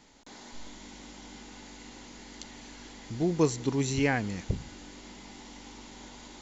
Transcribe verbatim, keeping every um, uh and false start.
буба с друзьями